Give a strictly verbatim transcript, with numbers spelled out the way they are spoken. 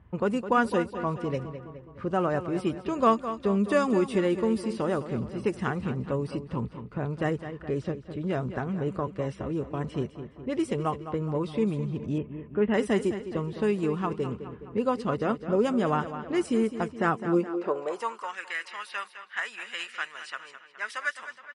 嗰啲關稅降至零。庫德洛又表示，中國仲將會處理公司所有權、知識產權盜竊同強制技術轉讓等美國嘅首要關切。呢啲承諾並冇書面協議，具體細節仲需要敲定。美國財長魯欽又話，呢次特集會同美中過去嘅磋商喺語氣氛圍上面有所不同。